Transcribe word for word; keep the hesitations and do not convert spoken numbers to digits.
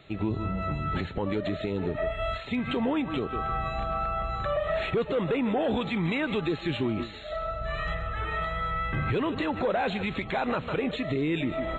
Respondeu dizendo: sinto muito. Eu também morro de medo desse juiz. Eu não tenho coragem de ficar na frente dele.